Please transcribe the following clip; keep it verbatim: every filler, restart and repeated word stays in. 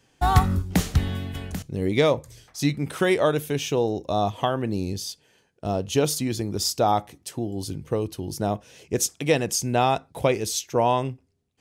There you go. So you can create artificial uh, harmonies uh, just using the stock tools in Pro Tools. Now, it's again, it's not quite as strong